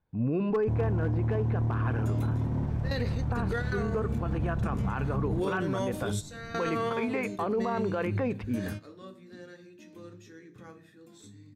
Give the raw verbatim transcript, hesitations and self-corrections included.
मुम्बईका नजिकैका पहाडहरूमा सुन्दर पदयात्रा मार्गहरू होलान् भन्ने त मैले कहिल्यै अनुमान गरेकै थिइनँ।